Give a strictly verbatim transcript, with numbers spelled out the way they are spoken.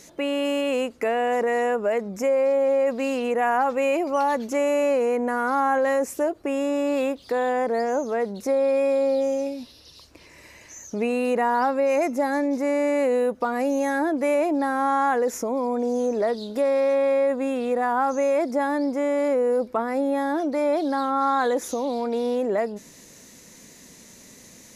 Speaker वजे वीरावे वाजे नाल स्पीकर वजे वीरावे जंज पाइयां दे नाल सोहनी लगे वीरावे जंज पाइयां दे नाल सोहनी लगे।